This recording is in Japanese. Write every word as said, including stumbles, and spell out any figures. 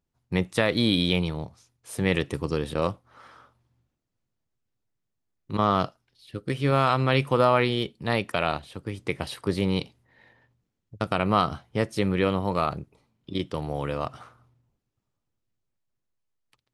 めっちゃいい家にも住めるってことでしょ？まあ、食費はあんまりこだわりないから、食費ってか食事に。だからまあ、家賃無料の方がいいと思う、俺は。